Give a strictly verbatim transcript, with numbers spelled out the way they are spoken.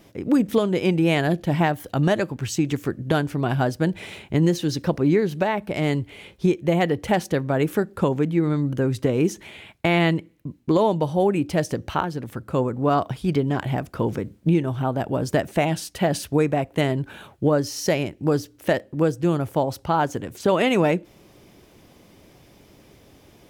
We'd flown to Indiana to have a medical procedure for, done for my husband, and this was a couple of years back, and he they had to test everybody for COVID. You remember those days. And lo and behold, he tested positive for COVID. Well, he did not have COVID. You know how that was. That fast test way back then was saying was was doing a false positive. So anyway,